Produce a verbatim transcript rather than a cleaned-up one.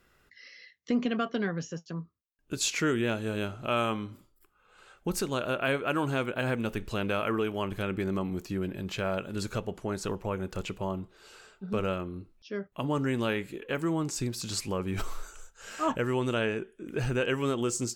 Thinking about the nervous system. It's true. Yeah, yeah, yeah. Um, what's it like? I I don't have I have nothing planned out. I really wanted to kind of be in the moment with you and, and chat. And there's a couple points that we're probably going to touch upon. Mm-hmm. But um, sure. I'm wondering, like, everyone seems to just love you. Oh. everyone that I that everyone that listens